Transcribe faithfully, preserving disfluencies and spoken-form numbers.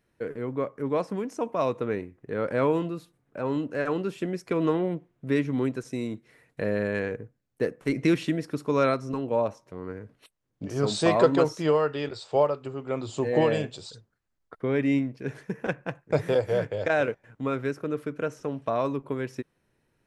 Eu, eu, go- eu gosto muito de São Paulo também. É, é um dos, é um, é um dos times que eu não vejo muito assim. é, te- tem, tem os times que os colorados não gostam, né? De Eu São sei qual Paulo, que é o mas pior deles, fora do Rio Grande do Sul, é Corinthians. Corinthians. Cara, uma vez quando eu fui pra São Paulo, conversei